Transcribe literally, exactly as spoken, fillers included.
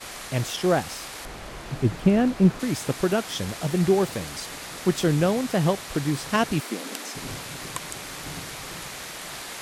and stress. It can increase the production of endorphins, which are known to help produce happy feelings.